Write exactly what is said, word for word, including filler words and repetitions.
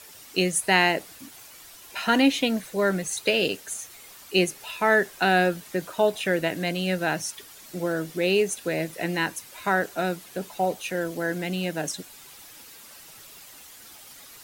is that punishing for mistakes is part of the culture that many of us were raised with, and that's part of the culture where many of us